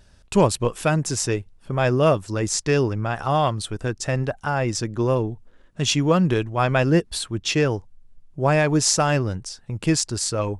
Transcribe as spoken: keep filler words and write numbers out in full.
'Twas but fantasy, for my love lay still in my arms with her tender eyes aglow, and she wondered why my lips were chill, why I was silent and kissed her so.